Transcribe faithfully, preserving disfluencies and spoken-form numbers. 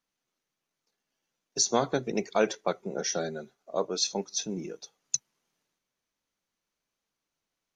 Es mag ein wenig altbacken erscheinen, aber es funktioniert.